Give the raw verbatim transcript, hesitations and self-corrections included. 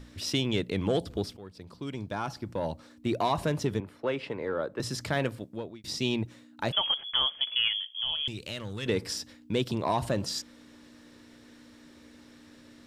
seeing it in multiple sports, including basketball, the offensive inflation era. This is kind of what we've seen. I think the analytics making offense